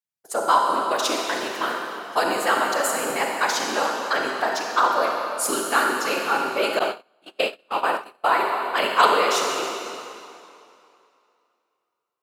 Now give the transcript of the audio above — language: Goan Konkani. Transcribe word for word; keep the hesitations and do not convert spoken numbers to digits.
ताचो बापूय बशीर अली खान हो निजामाच्या सैन्यांत आशिल्लो आनी ताची आवय सुलतान जयहान बेगम ही एक आवारती बायल आनी आवय आशिल्ली.